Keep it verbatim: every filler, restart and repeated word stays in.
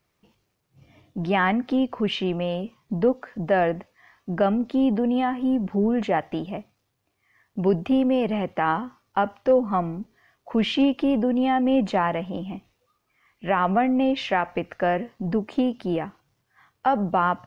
ज्ञान की खुशी में दुख दर्द गम की दुनिया ही भूल जाती है। बुद्धि में रहता अब तो हम खुशी की दुनिया में जा रहे हैं। रावण ने श्रापित कर दुखी किया, अब बाप